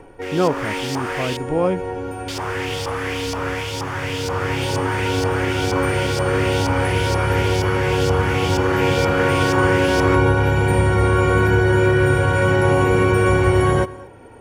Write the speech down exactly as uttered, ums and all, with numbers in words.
No, Captain, replied the boy.